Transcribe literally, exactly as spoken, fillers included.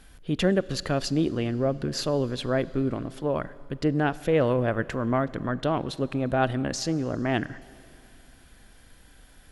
He turned up his cuffs neatly and rubbed the sole of his right boot on the floor, but did not fail, however, to remark that Mordaunt was looking about him in a singular manner.